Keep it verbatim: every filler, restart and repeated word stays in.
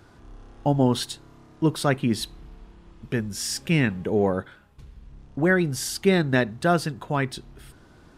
almost looks like he's been skinned or wearing skin that doesn't quite